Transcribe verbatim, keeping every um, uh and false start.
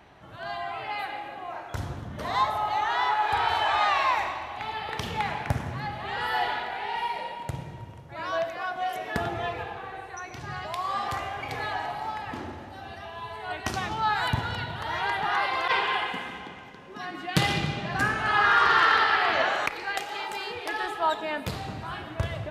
Cam.